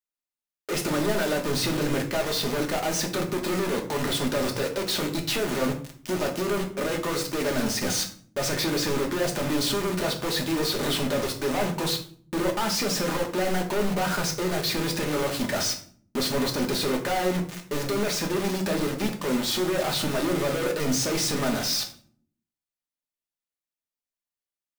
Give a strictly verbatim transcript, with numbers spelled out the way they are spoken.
Esta mañana la atención del mercado se vuelca al sector petrolero con resultados de Exxon y Chevron que batieron récords de ganancias. Las acciones europeas también suben tras positivos resultados de bancos, pero Asia cerró plana con bajas en acciones tecnológicas. Los bonos del tesoro caen, el dólar se debilita y el Bitcoin sube a su mayor valor en seis semanas.